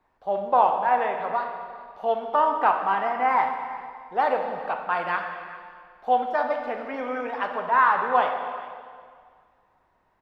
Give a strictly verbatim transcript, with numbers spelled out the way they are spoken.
ผมบอกได้เลยครับว่าผมต้องกลับมาแน่ๆและเดี๋ยวผมกลับไปนะผมจะไปเขียนรีวิวใน Agoda ด้วย